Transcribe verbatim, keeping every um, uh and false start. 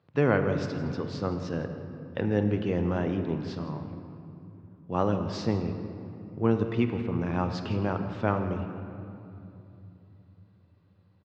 There I rested until sunset, and then began my evening song. While I was singing, one of the people from the house came out and found me.